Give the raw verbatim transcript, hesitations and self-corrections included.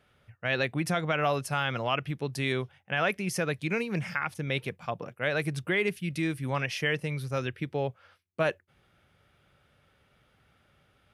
right? Like we talk about it all the time and a lot of people do. And I like that you said, like, you don't even have to make it public, right? Like it's great if you do, if you want to share things with other people, but